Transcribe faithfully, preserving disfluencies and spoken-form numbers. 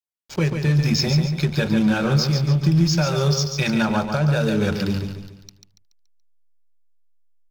Fuentes dicen que terminaron siendo utilizados en la Batalla de Berlín.